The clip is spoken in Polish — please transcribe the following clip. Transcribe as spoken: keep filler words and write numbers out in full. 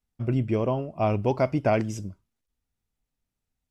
diabli biorą albo kapitalizm